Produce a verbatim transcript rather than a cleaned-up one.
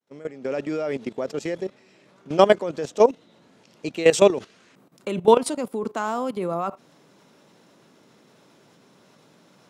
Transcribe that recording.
me brindó la ayuda veinticuatro siete, no me contestó y quedé solo. El bolso que fue hurtado llevaba